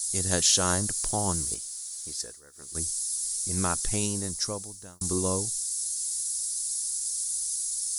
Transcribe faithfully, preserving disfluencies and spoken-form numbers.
It has shined upon me, he said reverently, in my pain and trouble down below.